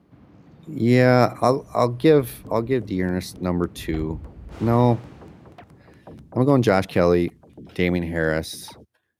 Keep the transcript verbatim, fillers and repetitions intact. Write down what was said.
Yeah, I'll I'll give I'll give Dearness number two. No. I'm going Josh Kelly, Damien Harris.